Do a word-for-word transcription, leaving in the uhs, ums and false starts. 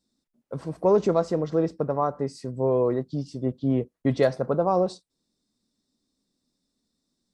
В коледжі у вас є можливість подаватись в якісь, в які ю джі ес не подавалось?